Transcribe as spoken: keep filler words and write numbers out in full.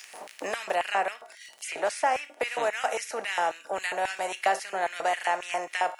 nombre raro, si los hay, pero bueno, es una, una nueva medicación, una nueva herramienta